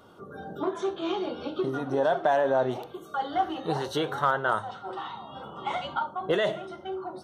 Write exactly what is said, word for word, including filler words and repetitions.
मुझसे कह रहे थे कि इसी दे रहा पहरेदारी इस खाना।